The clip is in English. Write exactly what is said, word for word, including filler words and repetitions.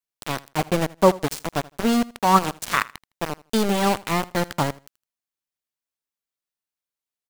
and have been the focus of a three-pronged attack from a female and her partner.